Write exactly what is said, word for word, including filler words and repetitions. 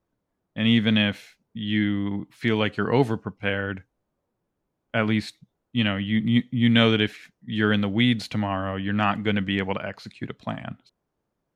And even if you feel like you're over-prepared, at least, you know, you, you, you know that if you're in the weeds tomorrow, you're not going to be able to execute a plan.